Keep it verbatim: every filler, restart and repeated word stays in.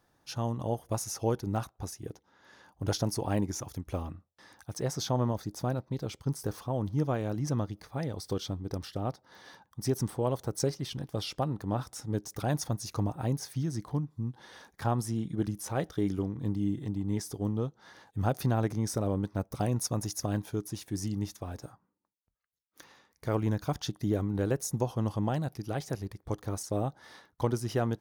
schauen auch, was ist heute Nacht passiert. Und da stand so einiges auf dem Plan. Als erstes schauen wir mal auf die zweihundert Meter Sprints der Frauen. Hier war ja Lisa Marie Quay aus Deutschland mit am Start. Und sie hat es im Vorlauf tatsächlich schon etwas spannend gemacht. Mit dreiundzwanzig Komma vierzehn Sekunden kam sie über die Zeitregelung in die, in die nächste Runde. Im Halbfinale ging es dann aber mit einer dreiundzwanzig Komma zweiundvierzig für sie nicht weiter. Carolina Kraftschick, die ja in der letzten Woche noch im Mein Athlet Leichtathletik Podcast war, konnte sich ja mit